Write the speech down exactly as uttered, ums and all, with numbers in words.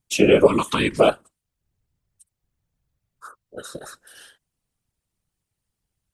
شرير ولا طيب بقى؟